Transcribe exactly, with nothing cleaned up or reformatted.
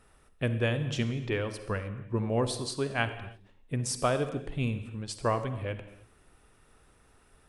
And then Jimmie Dale's brain remorselessly active, in spite of the pain from his throbbing head.